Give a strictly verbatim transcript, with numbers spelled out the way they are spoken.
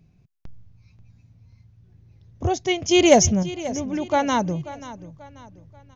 Просто интересно. Люблю Канаду.